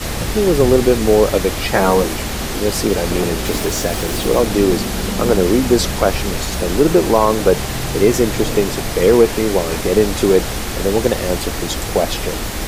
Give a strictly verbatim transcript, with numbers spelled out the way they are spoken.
I think it was a little bit more of a challenge. You'll see what I mean in just a second. So what I'll do is I'm going to read this question. It's just a little bit long, but it is interesting, so bear with me while I get into it, and then we're going to answer his question.